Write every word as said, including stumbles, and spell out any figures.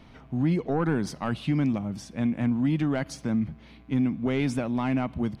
reorders our human loves and, and redirects them in ways that line up with